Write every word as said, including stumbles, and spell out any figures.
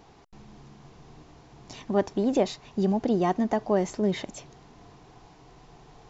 Вот видишь, ему приятно такое слышать.